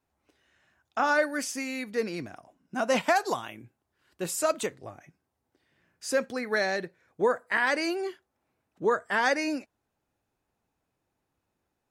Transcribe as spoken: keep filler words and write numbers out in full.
I received an email. Now the headline, the subject line, simply read, we're adding, we're adding